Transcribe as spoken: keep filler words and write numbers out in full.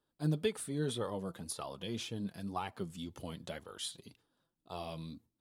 And the big fears are over consolidation and lack of viewpoint diversity. Um,